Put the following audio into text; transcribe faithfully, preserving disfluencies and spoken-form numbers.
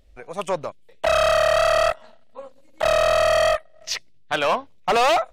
ఒకసారి చూద్దాం. Hello hello